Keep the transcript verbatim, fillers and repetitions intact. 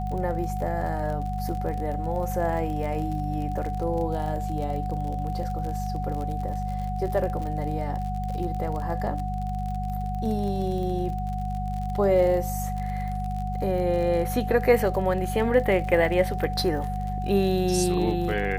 una vista súper hermosa y hay tortugas y hay como muchas cosas súper bonitas. Yo te recomendaría irte a Oaxaca. Y pues eh, sí, creo que eso, como en diciembre te quedaría súper chido. Y súper.